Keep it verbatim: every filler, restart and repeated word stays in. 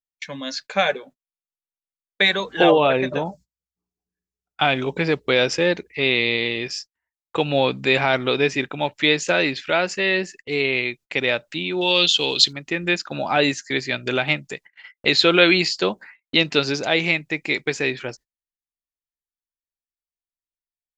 mucho más caro. Pero la O otra que ta- algo, algo que se puede hacer es como dejarlo, decir como fiesta de disfraces eh, creativos o si me entiendes, como a discreción de la gente. Eso lo he visto y entonces hay gente que pues se disfraza